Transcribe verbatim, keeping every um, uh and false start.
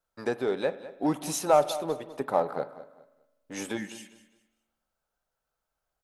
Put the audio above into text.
Ne de öyle. Ultisini açtı mı bitti kanka. Yüzde yüz.